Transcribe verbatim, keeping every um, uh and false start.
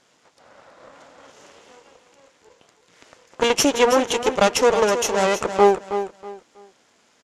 включите мультики про черного человека паука.